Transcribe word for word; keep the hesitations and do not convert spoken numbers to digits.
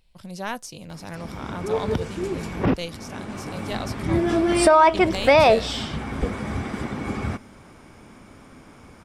organisatie. En dan zijn er nog een aantal andere dingen die haar tegenstaan. Dus ik denk, ja, als ik gewoon... So I can fish.